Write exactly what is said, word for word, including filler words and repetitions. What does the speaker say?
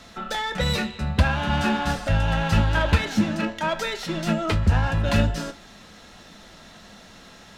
Baby, bye-bye. I wish you, I wish you.